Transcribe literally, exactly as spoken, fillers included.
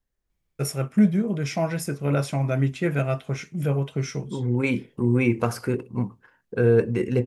Ça serait plus dur de changer cette relation d'amitié vers autre, ch- vers autre chose. Oui, oui, parce que euh, les